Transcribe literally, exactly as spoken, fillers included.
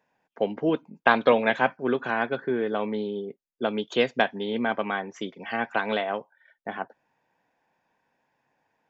ผมพูดตามตรงนะครับคุณลูกค้าก็คือเรามีเรามีเคสแบบนี้มาประมาณสี่ถึงห้าครั้งแล้วนะครับ